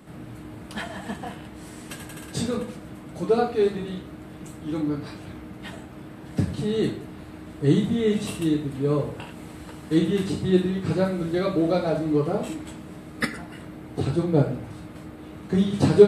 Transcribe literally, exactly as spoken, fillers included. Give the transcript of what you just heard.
지금 고등학교 애들이 이런 걸 많아요. 특히 에이디에이치디 애들이요. 에이디에이치디 애들이 가장 문제가 뭐가 낮은 거다? 자존감이. 그 이 자존